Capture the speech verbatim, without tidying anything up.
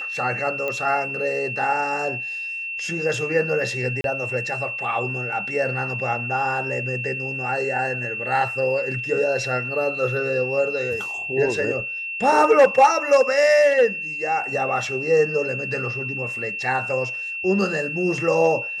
sacando sangre, tal. Sigue subiendo, le siguen tirando flechazos, pa, uno en la pierna, no puede andar, le meten uno ahí ya en el brazo, el tío ya desangrándose de muerte, y, y el señor, ¡Pablo, Pablo, ven! Y ya, ya va subiendo, le meten los últimos flechazos, uno en el muslo,